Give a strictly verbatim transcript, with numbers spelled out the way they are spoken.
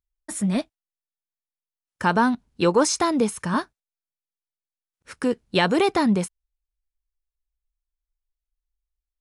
ますね。カバン汚したんですか？服破れたんです